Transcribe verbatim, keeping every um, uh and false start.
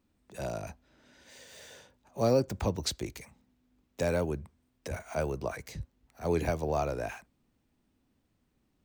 uh, well, I like the public speaking. That I would, that I would like. I would have a lot of that.